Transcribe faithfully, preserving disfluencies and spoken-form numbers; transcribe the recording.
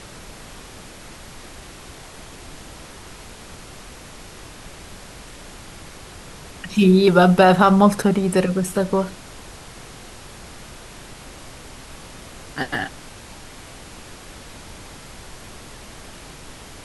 Sì, vabbè, fa molto ridere questa cosa. Eh.